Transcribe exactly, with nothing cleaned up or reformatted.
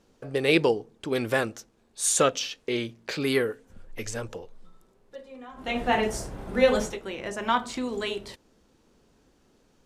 been able to invent such a clear example. But do you not think that it's realistically, is it not too late